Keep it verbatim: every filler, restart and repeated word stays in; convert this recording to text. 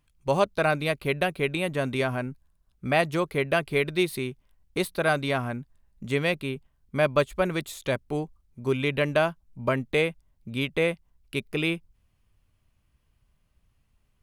ਬਹੁਤ ਤਰ੍ਹਾਂ ਦੀਆਂ ਖੇਡਾਂ ਖੇਡੀਆਂ ਜਾਂਦੀਆਂ ਹਨ ਮੈਂ ਜੋ ਖੇਡਾਂ ਖੇਡਦੀ ਸੀ ਇਸ ਤਰ੍ਹਾਂ ਦੀਆਂ ਹਨ ਜਿਵੇਂ ਕਿ ਮੈਂ ਬਚਪਨ ਵਿੱਚ ਸਟੈਪੂ, ਗੁੱਲੀ ਡੰਡਾ, ਬੰਟੇ, ਗੀਟੇ, ਕਿੱਕਲੀ